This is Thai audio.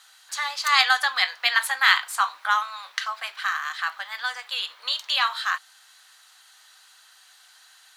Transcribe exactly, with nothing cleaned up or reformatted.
ใช่ๆเราจะเหมือนเป็นลักษณะส่องกล้องเข้าไปผ่าค่ะเพราะฉะนั้นเราจะกรีดนิดเดียวค่ะ